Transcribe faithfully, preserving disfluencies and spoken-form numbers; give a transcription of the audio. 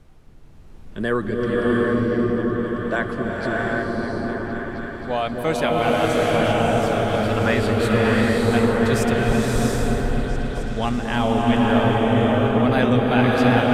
And they were good people. That crew too. Well, firstly, I'm glad that's the question. It's an amazing story, and just a one-hour window. When I look back to